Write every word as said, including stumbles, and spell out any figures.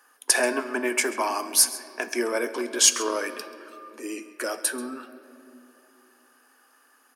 ten miniature bombs and theoretically destroyed the Gatun